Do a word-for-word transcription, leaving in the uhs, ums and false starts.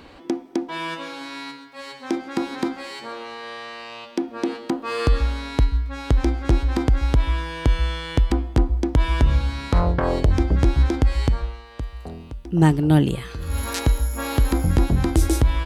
Magnolia.